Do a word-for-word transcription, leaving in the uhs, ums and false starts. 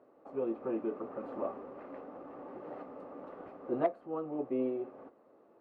It's really pretty good for Prince Love. The next one will be